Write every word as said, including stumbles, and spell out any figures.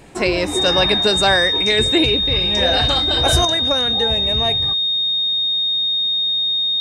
taste of like a dessert. Here's the E P. Yeah. That's what we plan on doing, and like